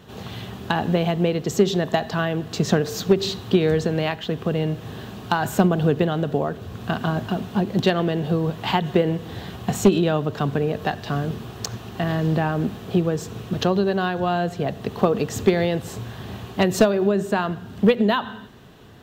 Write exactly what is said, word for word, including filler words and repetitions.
Uh, they had made a decision at that time to sort of switch gears, and they actually put in uh, someone who had been on the board, uh, a, a gentleman who had been a C E O of a company at that time. And um, he was much older than I was. He had the, quote, experience. And so it was um, written up